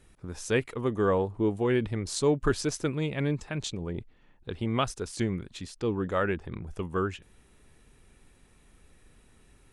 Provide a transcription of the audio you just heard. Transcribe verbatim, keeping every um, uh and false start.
for the sake of a girl who avoided him so persistently and intentionally that he must assume that she still regarded him with aversion.